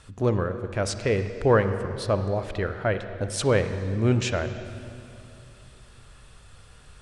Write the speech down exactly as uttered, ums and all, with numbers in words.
the glimmer of a cascade pouring from some loftier height and swaying in the moonshine.